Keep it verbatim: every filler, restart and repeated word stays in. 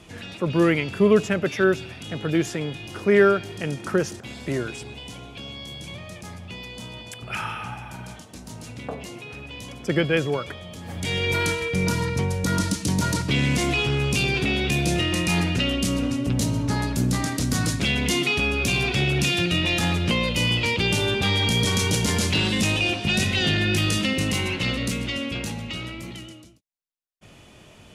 for brewing in cooler temperatures and producing clear and crisp beers. It's a good day's work.